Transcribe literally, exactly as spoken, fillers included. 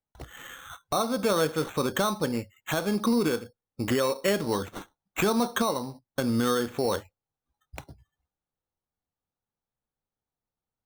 Other directors for the company have included Gail Edwards, Jill McCollum, and Murray Foy.